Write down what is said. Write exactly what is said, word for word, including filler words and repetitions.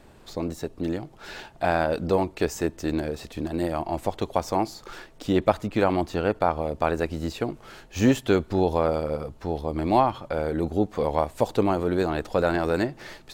soixante-dix-sept millions. Euh, donc c'est une, c'est une année en, en forte croissance qui est particulièrement tirée par, par les acquisitions. Juste pour, euh, pour mémoire, euh, le groupe aura fortement évolué dans les trois dernières années.